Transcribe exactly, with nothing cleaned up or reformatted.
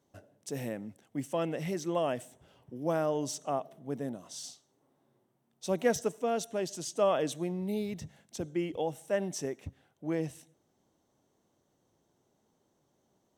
to him, we find that his life wells up within us. So I guess the first place to start is we need to be authentic with